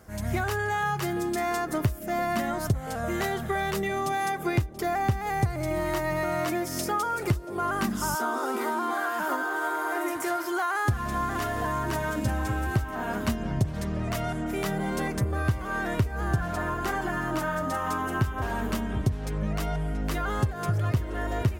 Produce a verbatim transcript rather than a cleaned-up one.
Your love it never fails. It's brand new every day. Your song in my heart. Song in my heart. And it goes la la la la. You done make my heart go la la la la. Your love's like a melody.